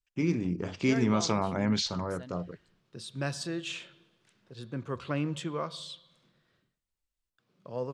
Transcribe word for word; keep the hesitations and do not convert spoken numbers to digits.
احكي لي احكي لي مثلا عن أيام الثانوية بتاعتك. This message that has been proclaimed to us, all the